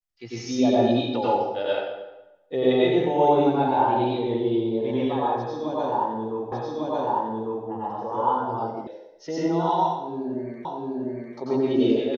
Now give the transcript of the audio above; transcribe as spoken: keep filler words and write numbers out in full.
che sia di tot, eh, e poi magari devi rilevare questo guadagno, questo guadagno un altro anno, se no, mh, come dire,